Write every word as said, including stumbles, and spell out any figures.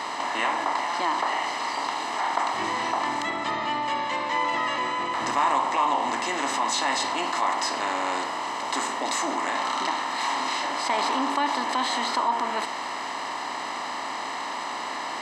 Ja? Ja. Er waren ook plannen om de kinderen van Seyss-Inquart uh, te ontvoeren. Ja. Seyss-Inquart, dat was dus de opper...